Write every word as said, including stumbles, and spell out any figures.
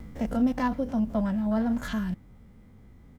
แต่ก็ไม่กล้าพูดตรงๆนะว่ารำคาญ